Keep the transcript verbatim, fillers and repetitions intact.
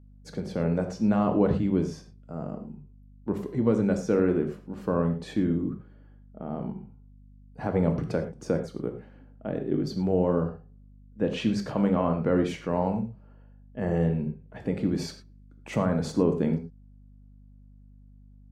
is concerned, that's not what he was. Um, ref- he wasn't necessarily referring to um, having unprotected sex with her. I, it was more that she was coming on very strong, and I think he was trying to slow things